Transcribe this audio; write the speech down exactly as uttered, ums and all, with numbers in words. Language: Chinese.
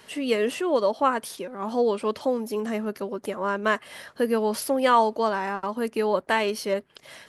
去延续我的话题，然后我说痛经，他也会给我点外卖，会给我送药过来啊，会给我带一些